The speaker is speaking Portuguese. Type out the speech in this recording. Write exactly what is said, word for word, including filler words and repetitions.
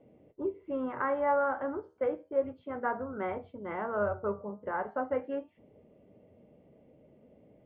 Enfim, aí ela, eu não sei se ele tinha dado match nela, foi o contrário, só sei que